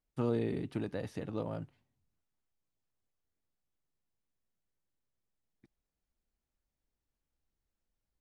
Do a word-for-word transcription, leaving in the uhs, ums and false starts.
de chuleta de cerdo, man.